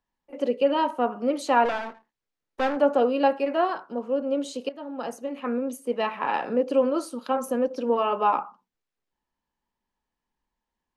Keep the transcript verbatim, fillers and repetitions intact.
متر كده، فبنمشي على باندا طويلة كده، المفروض نمشي كده، هم قاسمين حمام السباحة متر ونص وخمسة متر ورا بعض.